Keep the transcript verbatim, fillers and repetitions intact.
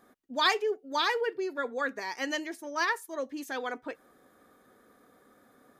Why do, why would we reward that? And then there's the last little piece I want to put